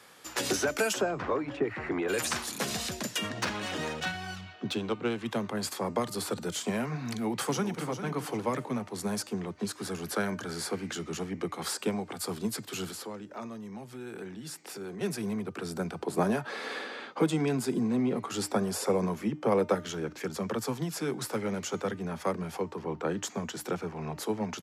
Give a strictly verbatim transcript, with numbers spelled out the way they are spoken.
Zaprasza Wojciech Chmielewski. Dzień dobry, witam Państwa bardzo serdecznie. Utworzenie prywatnego folwarku na poznańskim lotnisku zarzucają prezesowi Grzegorzowi Bykowskiemu pracownicy, którzy wysłali anonimowy list między innymi do prezydenta Poznania. Chodzi między innymi o korzystanie z salonu V I P, ale także, jak twierdzą pracownicy, ustawione przetargi na farmę fotowoltaiczną czy strefę wolnocłową, czy